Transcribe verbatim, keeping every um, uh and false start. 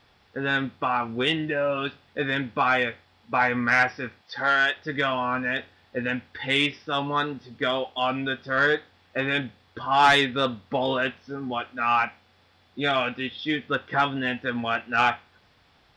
and then buy windows, and then buy a buy a massive turret to go on it, and then pay someone to go on the turret, and then buy the bullets and whatnot, you know, to shoot the Covenant and whatnot.